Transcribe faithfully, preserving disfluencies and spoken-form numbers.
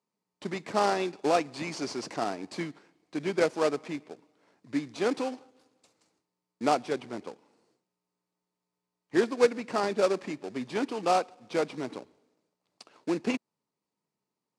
to be kind like Jesus is kind, to, to do that for other people. Be gentle, not judgmental. Here's the way to be kind to other people. Be gentle, not judgmental. When people